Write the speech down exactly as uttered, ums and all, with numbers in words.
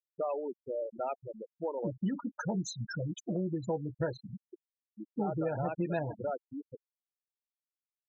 So I always uh, knock on the portal. If you could concentrate always on the present, you'll be a happy man.